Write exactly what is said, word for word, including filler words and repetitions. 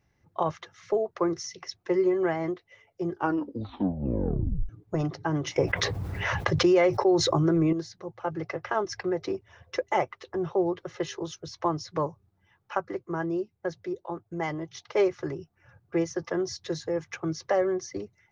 after four point six billion rand in unauthorized went unchecked. The D A calls on the Municipal Public Accounts Committee to act and hold officials responsible. Public money must be managed carefully. Residents deserve transparency